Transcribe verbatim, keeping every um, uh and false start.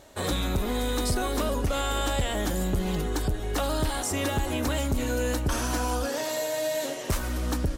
So bad. Oh, I see that when you